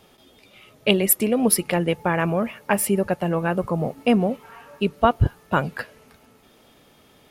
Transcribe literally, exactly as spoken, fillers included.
El estilo musical de Paramore ha sido catalogado como emo y pop punk.